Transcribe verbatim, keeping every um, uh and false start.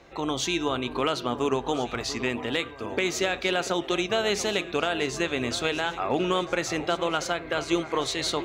conocido a Nicolás Maduro como presidente electo, pese a que las autoridades electorales de Venezuela aún no han presentado las actas de un proceso